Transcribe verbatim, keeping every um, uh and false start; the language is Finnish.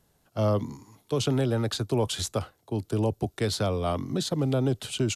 Toisen neljänneksen tuloksista kuultiin loppukesällä. Missä mennään nyt syys